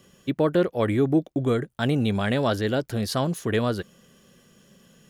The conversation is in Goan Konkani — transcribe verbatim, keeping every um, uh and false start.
हॅरी पॉटर ऑडियोबूक उगड आनी निमाणें वाजयलां थंयसावन फुडें वाजय